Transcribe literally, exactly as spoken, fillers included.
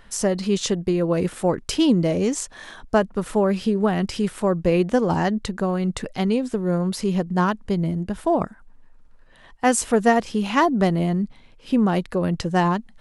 said he should be away fourteen days, but before he went, he forbade the lad to go into any of the rooms he had not been in before. As for that he had been in, he might go into that,